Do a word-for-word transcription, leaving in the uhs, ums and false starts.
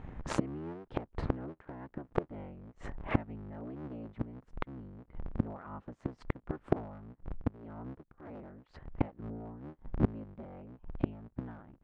Simeon kept no track of the days, having no engagements to meet, nor offices to perform, beyond the prayers at morn, midday, and night.